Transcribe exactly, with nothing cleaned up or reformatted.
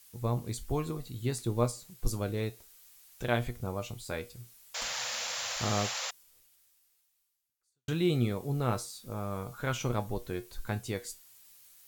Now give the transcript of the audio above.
вам использовать, если у вас позволяет трафик на вашем сайте. К сожалению, у нас хорошо работает контекст